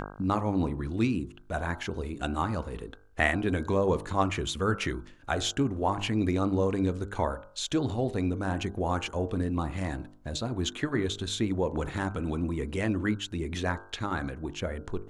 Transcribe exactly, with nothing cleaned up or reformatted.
not only relieved, but actually annihilated. And in a glow of conscious virtue, I stood watching the unloading of the cart, still holding the magic watch open in my hand, as I was curious to see what would happen when we again reached the exact time at which I had put